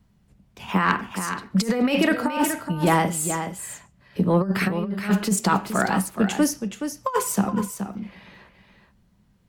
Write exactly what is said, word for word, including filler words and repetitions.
taxed. Did I make it across? Yes. Yes. People were kind enough to stop for us, which was which was awesome. Awesome.